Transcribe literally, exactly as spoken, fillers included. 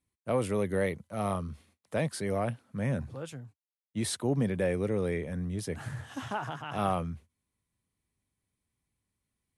That was really great. Um, thanks, Eli. Man. My pleasure. You schooled me today, literally, in music. um,